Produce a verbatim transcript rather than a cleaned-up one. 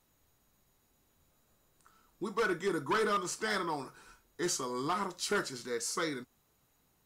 We better get a great understanding on it. It's a lot of churches that say that